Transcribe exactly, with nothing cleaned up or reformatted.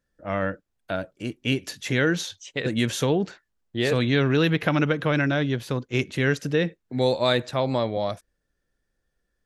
are uh, eight, eight chairs yeah. that you've sold. Yeah. So you're really becoming a Bitcoiner now. You've sold eight chairs today. Well, I told my wife